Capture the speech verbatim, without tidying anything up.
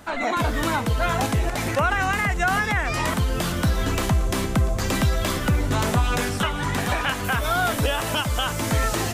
Bora, bora, Johnny.